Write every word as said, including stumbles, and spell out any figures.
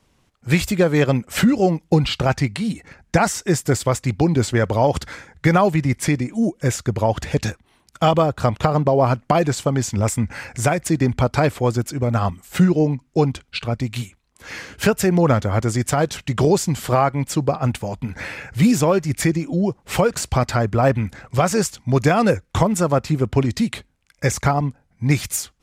Wichtiger wären Führung und Strategie. Das ist es, was die Bundeswehr braucht, genau wie die C D U es gebraucht hätte. Aber Kramp-Karrenbauer hat beides vermissen lassen, seit sie den Parteivorsitz übernahm. Führung und Strategie. vierzehn Monate hatte sie Zeit, die großen Fragen zu beantworten. Wie soll die C D U Volkspartei bleiben? Was ist moderne, konservative Politik? Es kam nichts.